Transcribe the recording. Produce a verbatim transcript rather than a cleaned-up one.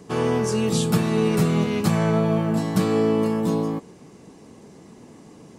each waiting hour.